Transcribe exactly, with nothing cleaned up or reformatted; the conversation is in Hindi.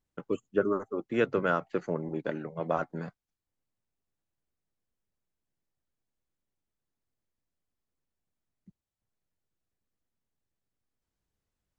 कुछ जरूरत होती है तो मैं आपसे फोन भी कर लूंगा बाद में।